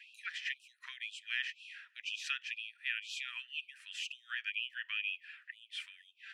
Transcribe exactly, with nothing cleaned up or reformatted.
question for Cody's Wish, which is such a, you know, just a wonderful story that everybody reads for.